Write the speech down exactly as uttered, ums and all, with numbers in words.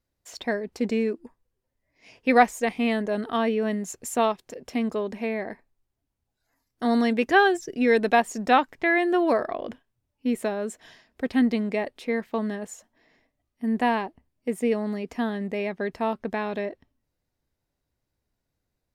asked her to do. He rested a hand on Ayuin's soft, tangled hair. "Only because you're the best doctor in the world," he says, pretending to get cheerfulness. And that is the only time they ever talk about it.